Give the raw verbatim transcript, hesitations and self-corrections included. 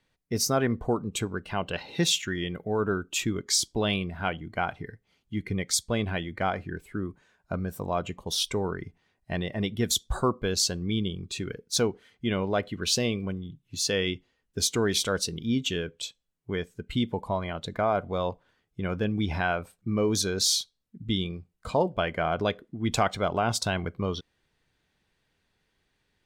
It's not important to recount a history in order to explain how you got here. You can explain how you got here through a mythological story, and it, and it gives purpose and meaning to it. So, you know, like you were saying, when you, you say the story starts in Egypt with the people calling out to God, well, you know, then we have Moses being called by God, like we talked about last time with Moses.